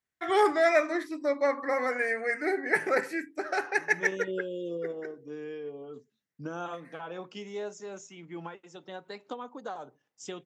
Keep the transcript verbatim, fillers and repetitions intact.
Ela não estudou para prova nenhuma em dois mil, ela estudou. Meu Deus. Não, cara, eu queria ser assim, viu? Mas eu tenho até que tomar cuidado. Se eu